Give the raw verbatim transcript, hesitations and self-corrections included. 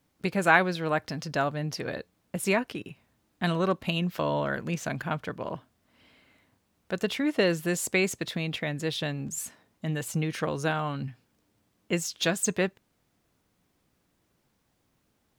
because I was reluctant to delve into it. It's yucky and a little painful, or at least uncomfortable. But the truth is, this space between transitions in this neutral zone is just a bit